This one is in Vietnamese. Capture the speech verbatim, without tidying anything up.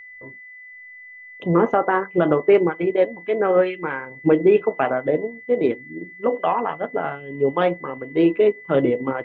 nói sao ta, lần đầu tiên mà đi đến một cái nơi mà mình đi không phải là đến cái điểm lúc đó là rất là nhiều mây, mà mình đi cái thời điểm mà